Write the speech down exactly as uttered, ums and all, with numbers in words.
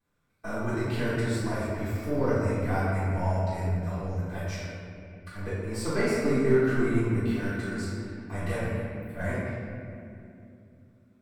uh, with the character's life before they got involved in the whole adventure. And ba- So basically, you're creating the character's identity, right?